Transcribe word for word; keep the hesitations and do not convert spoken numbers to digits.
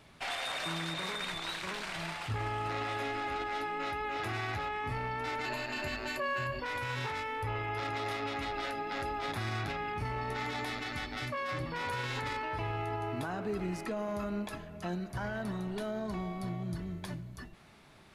My baby's gone and I'm alone.